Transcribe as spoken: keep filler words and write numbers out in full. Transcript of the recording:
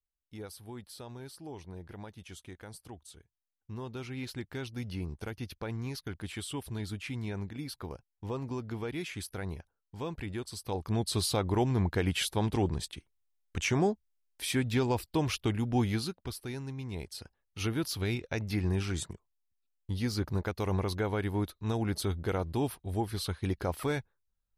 и освоить самые сложные грамматические конструкции. Но даже если каждый день тратить по несколько часов на изучение английского, в англоговорящей стране вам придется столкнуться с огромным количеством трудностей. Почему? Все дело в том, что любой язык постоянно меняется, живет своей отдельной жизнью. Язык, на котором разговаривают на улицах городов, в офисах или кафе,